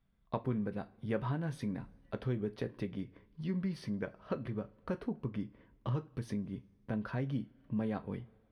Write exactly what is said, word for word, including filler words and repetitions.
ꯑꯄꯨꯟꯕꯗ ꯌꯥꯚꯥꯅꯥꯁꯤꯡꯅ ꯑꯊꯣꯏꯕ ꯆꯩꯇ꯭ꯌꯒꯤ ꯌꯨꯝꯕꯤꯁꯤꯡꯗ ꯍꯛꯂꯤꯕ ꯀꯠꯊꯣꯛꯄꯒꯤ ꯑꯍꯛꯄꯁꯤꯡꯒꯤ ꯇꯪꯈꯥꯏꯒꯤ ꯃꯌꯥ ꯑꯣꯏ꯫